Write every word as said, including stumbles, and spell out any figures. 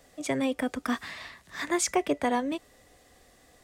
じゃないかとか話しかけたら目